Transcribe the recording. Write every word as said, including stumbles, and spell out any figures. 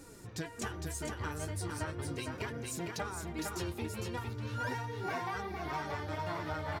Tanzen alle zusammen den ganzen Tag bis tief in die Nacht.